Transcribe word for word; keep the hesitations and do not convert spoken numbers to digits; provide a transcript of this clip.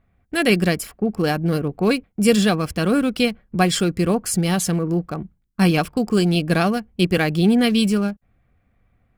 Надо играть в куклы одной рукой, держа во второй руке большой пирог с мясом и луком. А я в куклы не играла и пироги ненавидела.